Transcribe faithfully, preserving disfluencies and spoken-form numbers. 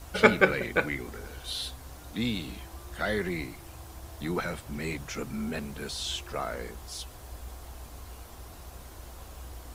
Keyblade wielders, Lee, Kairi, you have made tremendous strides.